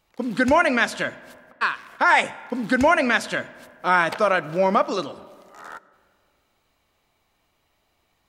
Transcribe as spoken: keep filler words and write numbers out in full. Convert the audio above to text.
Good morning, Master. Ah, hi. Good morning, Master. I thought I'd warm up a little.